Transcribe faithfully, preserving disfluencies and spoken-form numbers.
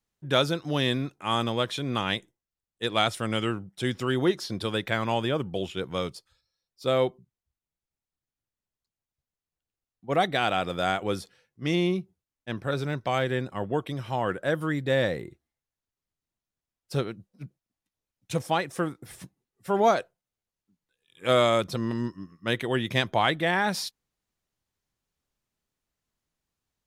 doesn't win on election night, it lasts for another two, three weeks until they count all the other bullshit votes. So what I got out of that was me and President Biden are working hard every day to to fight for for what? Uh, to m- make it where you can't buy gas?